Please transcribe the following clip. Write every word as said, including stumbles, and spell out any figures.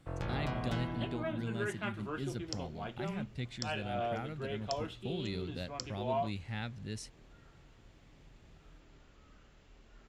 I've done it and don't realize it even is a problem. Like I have pictures that I'm proud of that are in a portfolio that probably have this